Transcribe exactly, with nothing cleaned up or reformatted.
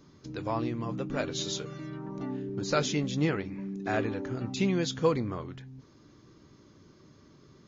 the volume of the predecessor. Musashi Engineering added a continuous coding mode.